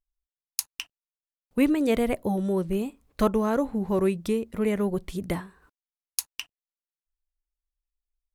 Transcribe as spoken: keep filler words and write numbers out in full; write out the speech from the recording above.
Wĩmenyerere ũmũthĩ tondũ wa rũhuho rũingĩ rũrĩa rũgũtinda.